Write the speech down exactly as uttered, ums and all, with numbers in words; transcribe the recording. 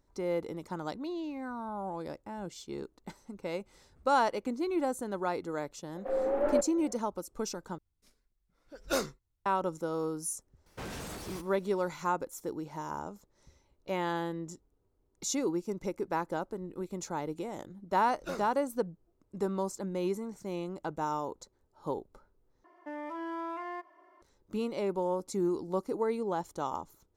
did, and it kind of like meow, you're like, oh shoot. Okay, but it continued us in the right direction, continued to help us push our company out of those regular habits that we have, and shoot, we can pick it back up and we can try it again. That that is the the most amazing thing about hope. Being able to look at where you left off,